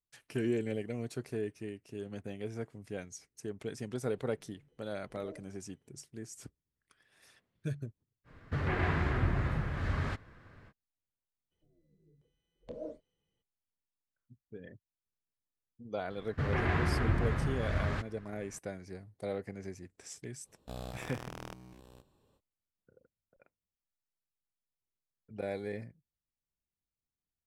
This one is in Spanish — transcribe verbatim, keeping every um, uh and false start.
Qué bien, me alegra mucho que, que, que me tengas esa confianza. Siempre, siempre estaré por aquí para, para lo que necesites. Listo. Sí. Dale, recuerda, siempre estoy por aquí a, a una llamada a distancia para lo que necesites. Listo. Dale,